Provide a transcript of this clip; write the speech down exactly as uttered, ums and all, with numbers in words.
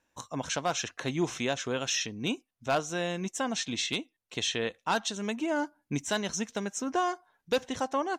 המחשבה שקיוף יהיה השוער השני, ואז ניצן השלישי, כשעד שזה מגיע, ניצן יחזיק את המצודה בפתיחת העונה,